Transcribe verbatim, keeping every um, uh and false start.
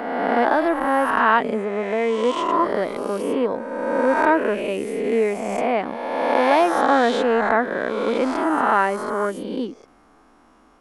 The other part is of a very rich chocolate or seal, with darker face, ears, and tail. The legs are a shade darker, which intensifies towards the east.